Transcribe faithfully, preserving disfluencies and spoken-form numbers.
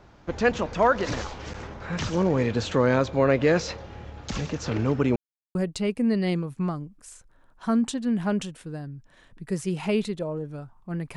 Potential target now. That's one way to destroy Osborn, I guess. Make it so nobody who had taken the name of Monks hunted and hunted for them because he hated Oliver on account